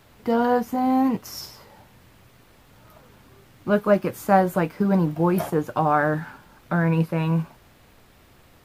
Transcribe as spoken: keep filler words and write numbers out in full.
doesn't look like it says like who any voices are or anything.